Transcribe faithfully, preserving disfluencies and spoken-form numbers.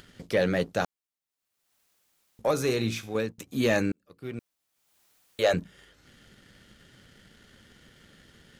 kell megy. Tehát azért is volt ilyen, a külön, ilyen